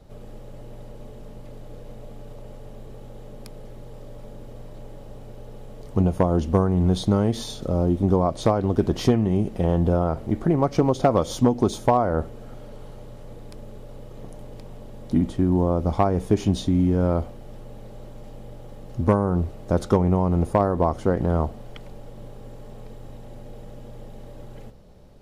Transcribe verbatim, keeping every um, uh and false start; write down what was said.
When the fire is burning this nice, uh, you can go outside and look at the chimney, and uh, you pretty much almost have a smokeless fire due to uh, the high efficiency uh, burn that's going on in the firebox right now.